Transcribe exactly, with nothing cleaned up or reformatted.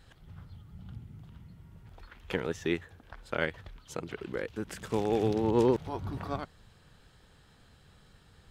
Can't really see. Sorry. Sun's really bright. It's cold. Oh, cool car.